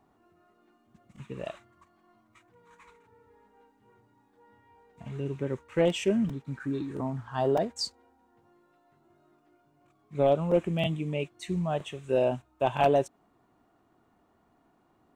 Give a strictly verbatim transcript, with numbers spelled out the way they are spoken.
Look at that. A little bit of pressure, and you can create your own highlights. Though I don't recommend you make too much of the, the highlights.